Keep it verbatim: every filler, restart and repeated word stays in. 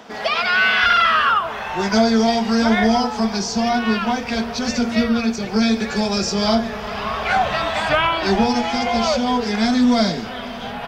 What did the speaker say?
Get out! We know you're all real warm from the sun. We might get just a few minutes of rain to cool us off. It won't affect the show in any way.